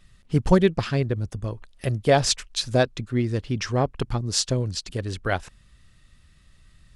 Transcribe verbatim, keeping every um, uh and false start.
He pointed behind him at the boat, and gasped to that degree that he dropped upon the stones to get his breath.